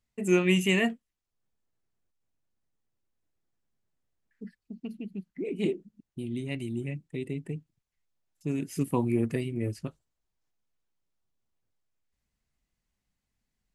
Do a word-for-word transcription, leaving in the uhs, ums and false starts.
这么明显呢？你厉害，你厉害，对对对，是是风流，对，没有错。